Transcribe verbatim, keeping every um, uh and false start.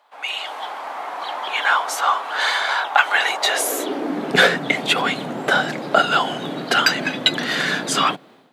me, you know, so I'm really just enjoying the alone time. So I'm